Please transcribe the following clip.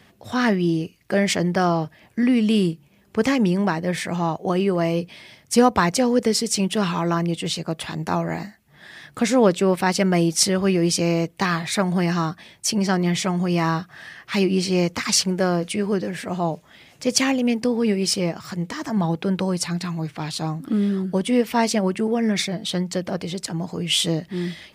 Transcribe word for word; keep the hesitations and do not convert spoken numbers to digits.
话语跟神的律例不太明白的时候，我以为只要把教会的事情做好了，你就是一个传道人。可是我就发现每一次会有一些大盛会哈，青少年盛会呀，还有一些大型的聚会的时候，在家里面都会有一些很大的矛盾，都会常常会发生。嗯，我就会发现，我就问了神，神这到底是怎么回事？嗯，